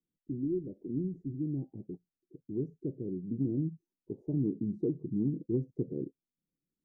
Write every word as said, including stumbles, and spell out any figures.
où la commune fusionna avec Westkapelle-Bingen pour former une seule commune, Westkapelle.